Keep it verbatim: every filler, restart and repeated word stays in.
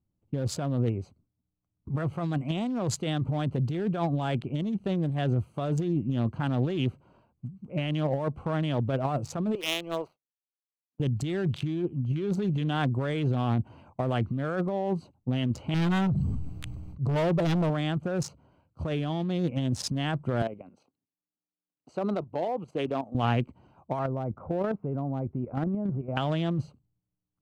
you know, some of these. But from an annual standpoint, the deer don't like anything that has a fuzzy, you know, kind of leaf, annual or perennial. But uh, some of the annuals the deer ju- usually do not graze on are like marigolds, lantana, globe amaranthus, cleome, and snapdragons. Some of the bulbs they don't like are like chorus. They don't like the onions, the alliums,